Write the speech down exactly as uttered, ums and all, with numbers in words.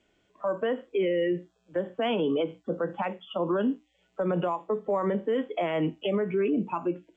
purpose is the same. It's to protect children from adult performances and imagery in public